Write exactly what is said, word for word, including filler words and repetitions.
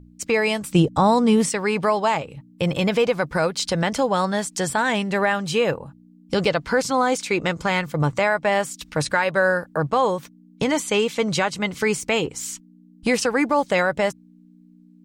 Experience the all-new Cerebral Way, an innovative approach to mental wellness designed around you. You'll get a personalized treatment plan from a therapist, prescriber, or both in a safe and judgment-free space. Your Cerebral therapist